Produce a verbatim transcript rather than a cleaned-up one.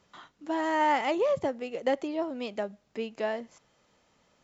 but I guess the bigger the teacher who made the biggest